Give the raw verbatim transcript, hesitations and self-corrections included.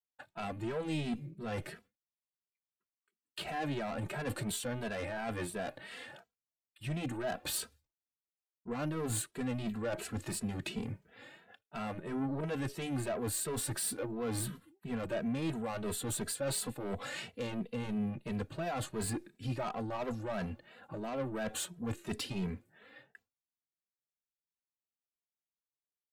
Uh, the only like caveat and kind of concern that I have is that you need reps. Rondo's gonna need reps with this new team. Um, it, one of the things that was so was you know that made Rondo so successful in in in the playoffs was he got a lot of run, a lot of reps with the team.